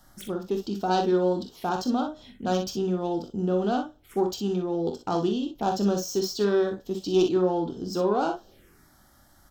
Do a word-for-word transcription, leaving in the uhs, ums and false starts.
for fifty-five-year-old Fatima, nineteen-year-old Nona, fourteen-year-old Ali, Fatima's sister, fifty-eight-year-old Zora,